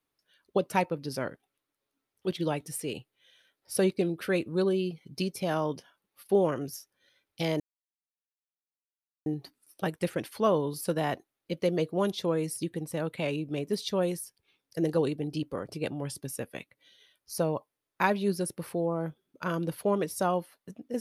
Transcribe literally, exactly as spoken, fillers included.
What type of dessert would you like to see? So you can create really detailed forms and like different flows so that if they make one choice, you can say, okay, you made this choice, and then go even deeper to get more specific. So I've used this before. Um, the form itself is